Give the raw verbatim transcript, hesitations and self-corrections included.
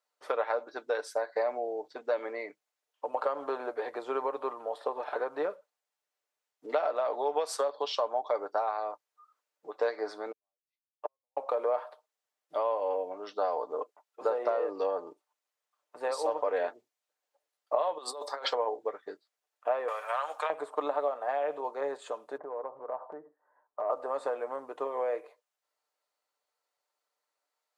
في الرحلات بتبدأ الساعة كام وبتبدأ منين؟ هما كمان اللي بيحجزوا لي برضو المواصلات والحاجات دي؟ لا لا، جوه بص بقى، تخش على الموقع بتاعها وتحجز منه. موقع لوحده. اه اه ملوش دعوة ده بقى. ده زي بتاع اللي هو زي السفر اوبر يعني. اه بالظبط، حاجة شبه اوبر كده. ايوه يعني انا ممكن احجز كل حاجة وانا قاعد واجهز شنطتي واروح براحتي، اقضي مثلا اليومين بتوعي واجي.